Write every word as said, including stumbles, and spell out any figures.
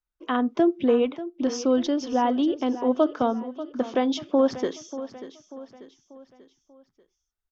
The anthem played, the soldiers rally and overcome the French forces.